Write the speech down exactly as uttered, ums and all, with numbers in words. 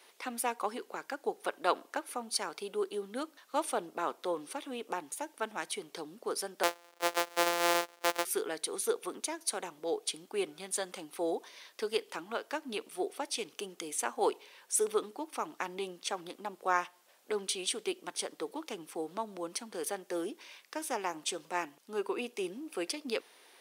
tham gia có hiệu quả các cuộc vận động, các phong trào thi đua yêu nước, góp phần bảo tồn, phát huy bản sắc văn hóa truyền thống của dân tộc. Thực sự là chỗ dựa vững chắc cho Đảng bộ, chính quyền, nhân dân thành phố thực hiện thắng lợi các nhiệm vụ phát triển kinh tế xã hội, giữ vững quốc phòng an ninh trong những năm qua. Đồng chí Chủ tịch Mặt trận Tổ quốc thành phố mong muốn trong thời gian tới, các già làng trưởng bản, người có uy tín với trách nhiệm